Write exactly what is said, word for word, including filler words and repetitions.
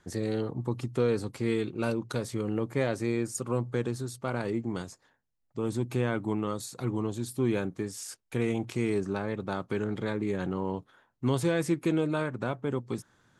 Sé un poquito de eso, que la educación lo que hace es romper esos paradigmas. Todo eso que algunos, algunos estudiantes creen que es la verdad, pero en realidad no, no se va a decir que no es la verdad, pero pues